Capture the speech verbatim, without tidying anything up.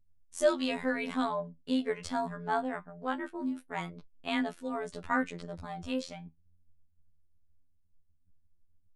Sylvia hurried home, eager to tell her mother of her wonderful new friend and of Flora's departure to the plantation.